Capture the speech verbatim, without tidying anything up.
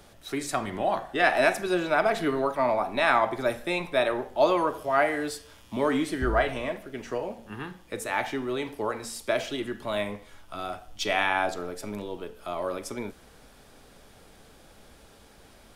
Please tell me more. Yeah, and that's a position that I've actually been working on a lot now, because I think that it, although it requires more use of your right hand for control, mm-hmm. it's actually really important, especially if you're playing uh, jazz or like something a little bit, uh, or like something